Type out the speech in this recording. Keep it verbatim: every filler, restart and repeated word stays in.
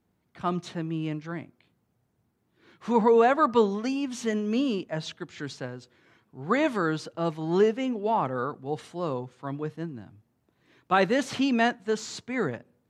Come to me and drink. For whoever believes in me, as Scripture says, rivers of living water will flow from within them. By this he meant the Spirit,